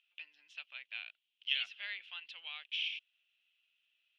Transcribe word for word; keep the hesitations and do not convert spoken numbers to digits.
and stuff like that. Yeah. He's very fun to watch.